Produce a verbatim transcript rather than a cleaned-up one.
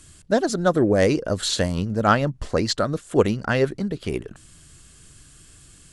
That is another way of saying that I am placed on the footing I have indicated.